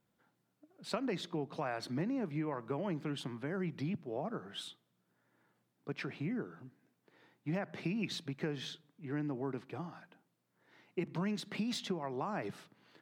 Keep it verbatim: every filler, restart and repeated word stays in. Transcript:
Sunday school class, many of you are going through some very deep waters, but you're here. You have peace because you're in the Word of God. It brings peace to our life